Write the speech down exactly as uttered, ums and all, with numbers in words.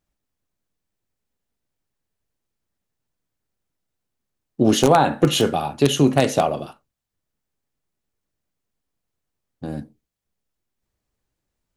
五十万不止吧？这数太小了吧？嗯。